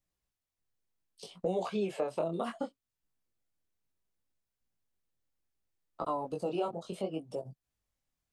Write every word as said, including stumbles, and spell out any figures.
ومخيفة، فاهمة؟ اه، بطريقة مخيفة جدا.